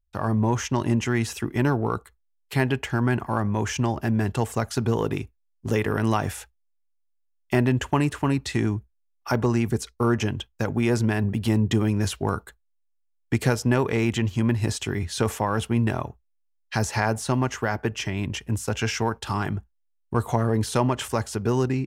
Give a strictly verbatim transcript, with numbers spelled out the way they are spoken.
our emotional injuries through inner work can determine our emotional and mental flexibility later in life. And in twenty twenty-two, I believe it's urgent that we as men begin doing this work, because no age in human history, so far as we know, has had so much rapid change in such a short time, requiring so much flexibility